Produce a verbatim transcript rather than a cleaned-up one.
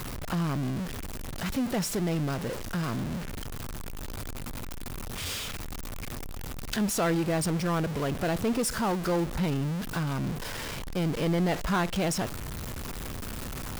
um, I think that's the name of it. Um, I'm sorry, you guys, I'm drawing a blank, but I think it's called Gold Pain. Um, and, and in that podcast, I,